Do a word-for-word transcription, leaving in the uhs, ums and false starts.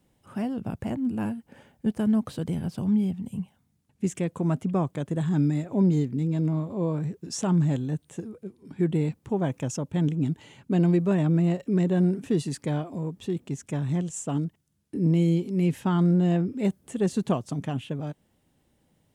själva pendlar utan också deras omgivning. Vi ska komma tillbaka till det här med omgivningen och, och samhället, hur det påverkas av pendlingen. Men om vi börjar med, med den fysiska och psykiska hälsan. Ni, ni fann ett resultat som kanske var